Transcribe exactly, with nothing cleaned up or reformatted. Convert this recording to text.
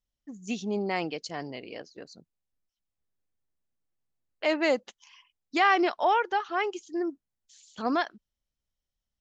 Zihninden geçenleri yazıyorsun. Evet. Yani orada hangisinin sana